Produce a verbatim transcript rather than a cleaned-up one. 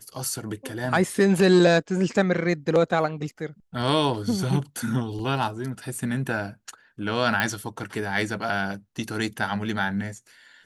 تتأثر بالكلام. عايز تنزل تنزل تعمل ريد دلوقتي على انجلترا. اه بالظبط. والله العظيم تحس ان انت اللي هو انا عايز افكر كده، عايز ابقى دي طريقة تعاملي مع الناس.